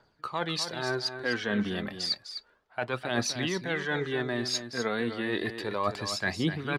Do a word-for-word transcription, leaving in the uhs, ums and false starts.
کاریست از پرژن بی ام اس. هدف اصلی پرژن بی ام اس ارائه اطلاعات صحیح و